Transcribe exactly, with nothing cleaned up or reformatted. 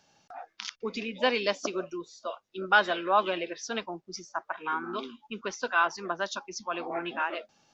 Utilizzare il lessico giusto, in base al luogo e alle persone con cui si sta parlando, in questo caso in base a ciò che si vuole comunicare.